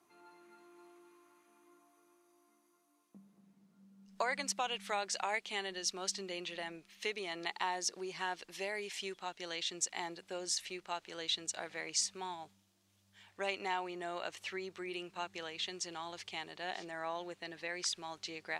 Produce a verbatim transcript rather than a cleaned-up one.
Oregon spotted frogs are Canada's most endangered amphibian, as we have very few populations, and those few populations are very small. Right now we know of three breeding populations in all of Canada, and they're all within a very small geographic